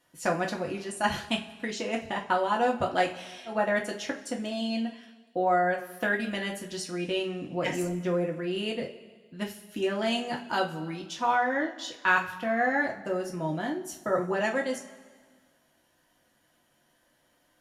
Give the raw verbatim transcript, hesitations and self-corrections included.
So much of what you just said, I appreciate the hell out of, but, like, whether it's a trip to Maine or thirty minutes of just reading what you Yes. enjoy to read, the feeling of recharge after those moments for whatever it is